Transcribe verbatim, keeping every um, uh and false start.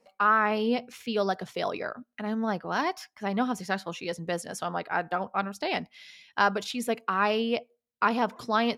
I feel like a failure. And I'm like, what? Because I know how successful she is in business. So I'm like, I don't understand. Uh, but she's like, I I have client